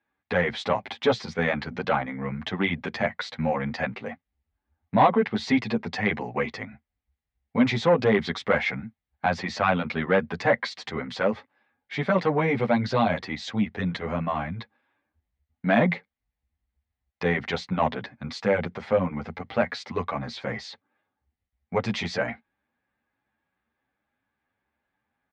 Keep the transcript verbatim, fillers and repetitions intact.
Dave stopped just as they entered the dining room to read the text more intently. Margaret was seated at the table waiting. When she saw Dave's expression, as he silently read the text to himself, she felt a wave of anxiety sweep into her mind. "Meg?" Dave just nodded and stared at the phone with a perplexed look on his face. "What did she say?"